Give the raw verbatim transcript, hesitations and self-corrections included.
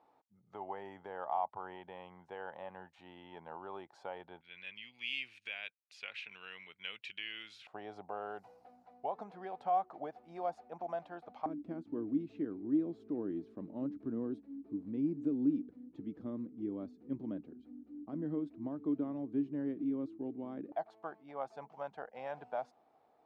the way they're operating, their energy, and they're really excited. And then you leave that session room with no to-dos, free as a bird. Welcome to Real Talk with E O S Implementers, the podcast where we share real stories from entrepreneurs who've made the leap to become E O S implementers. I'm your host, Mark O'Donnell, visionary at E O S Worldwide, expert E O S implementer, and best